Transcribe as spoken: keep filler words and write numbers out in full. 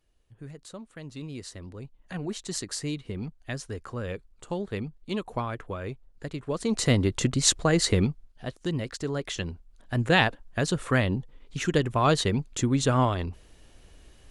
who had some friends in the assembly and wished to succeed him as their clerk, told him in a quiet way that it was intended to displace him at the next election, and that, as a friend, he should advise him to resign.